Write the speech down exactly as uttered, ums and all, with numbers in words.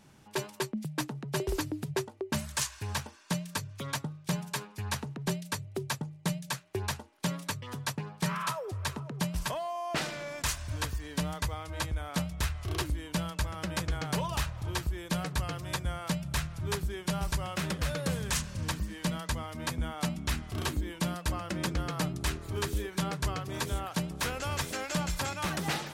Exclusive, not for me now.